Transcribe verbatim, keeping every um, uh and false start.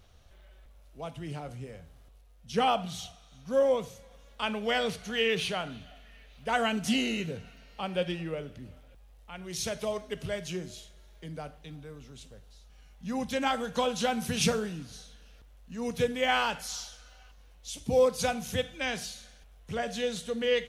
what we have here. Jobs, growth, and wealth creation guaranteed under the U L P. And we set out the pledges in that, in those respects. Youth in agriculture and fisheries, youth in the arts, sports and fitness, pledges to make